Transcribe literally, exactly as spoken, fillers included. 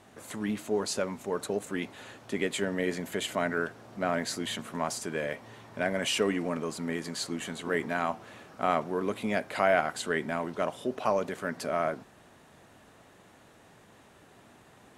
three four seven four toll free to get your amazing fish finder mounting solution from us today. And I'm going to show you one of those amazing solutions right now. Uh, we're looking at kayaks right now. We've got a whole pile of different uh,